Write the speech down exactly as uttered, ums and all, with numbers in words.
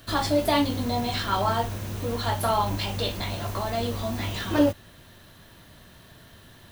ขอช่วยแจ้งนิดนึงได้ไหมคะว่าคุณลูกค้าจองแพ็กเกจไหนแล้วก็ได้อยู่ห้องไหนคะ